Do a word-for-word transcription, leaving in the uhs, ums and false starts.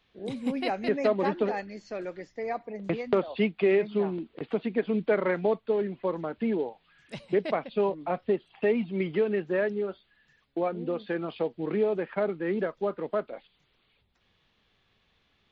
Uy, uy, a mí me estamos, encanta esto, eso, lo que estoy aprendiendo. Esto sí que es un, esto sí que es un terremoto informativo. ¿Qué pasó hace seis millones de años cuando uh. se nos ocurrió dejar de ir a cuatro patas?